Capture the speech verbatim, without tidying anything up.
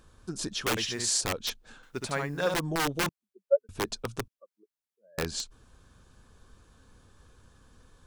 The situation is such that I never more wanted the benefit of the public prayers.